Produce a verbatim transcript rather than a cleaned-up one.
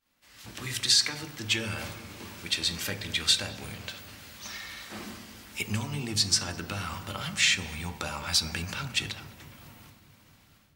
We've discovered the germ which has infected your stab wound. It normally lives inside the bowel, but I'm sure your bowel hasn't been punctured.